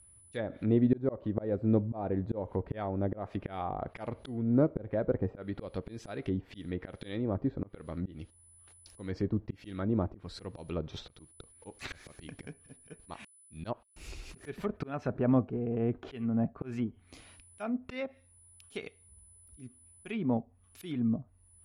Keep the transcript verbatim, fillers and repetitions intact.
Cioè, nei videogiochi vai a snobbare il gioco che ha una grafica cartoon, perché? Perché sei abituato a pensare che i film e i cartoni animati sono per bambini. Come se tutti i film animati fossero Bob l'aggiusta tutto. Oh, Peppa Pig. Ma no. Per fortuna sappiamo che, che non è così. Tant'è che il primo film